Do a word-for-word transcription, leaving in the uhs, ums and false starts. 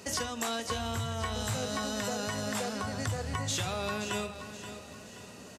समाजा शान